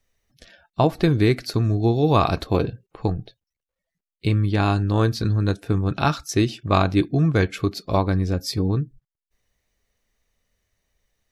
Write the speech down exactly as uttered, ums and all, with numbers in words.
Auf dem Weg zum Mururoa-Atoll. Im Jahr neunzehnhundertfünfundachtzig war die Umweltschutzorganisation